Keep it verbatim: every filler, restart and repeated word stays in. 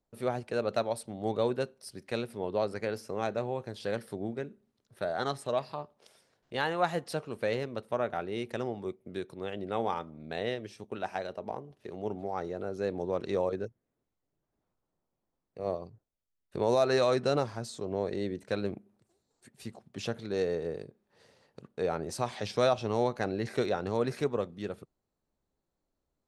في واحد كده بتابعه اسمه مو جودة، بيتكلم في موضوع الذكاء الاصطناعي ده. هو كان شغال في جوجل. فانا بصراحة يعني واحد شكله فاهم، بتفرج عليه كلامه بيق- بيقنعني نوعا ما، مش في كل حاجة طبعا، في امور معينة زي موضوع الاي اي ده. اه. في موضوع الاي اي ده انا حاسه ان هو ايه بيتكلم في في- بشكل آه، يعني صح شوية، عشان هو كان ليه خ- يعني هو ليه خبرة كبيرة في